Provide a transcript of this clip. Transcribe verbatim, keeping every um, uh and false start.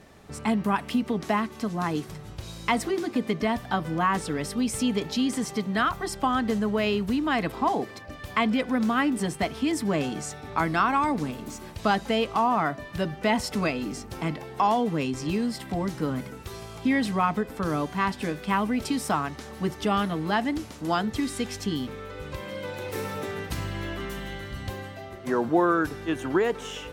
and brought people back to life. As we look at the death of Lazarus, we see that Jesus did not respond in the way we might have hoped, and it reminds us that His ways are not our ways, but they are the best ways and always used for good. Here's Robert Furrow, pastor of Calvary Tucson, with John eleven, one through sixteen. Your word is rich